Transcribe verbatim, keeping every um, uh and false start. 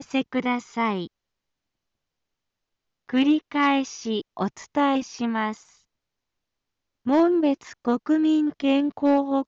せください。繰り返しお伝えします。紋別国民健康保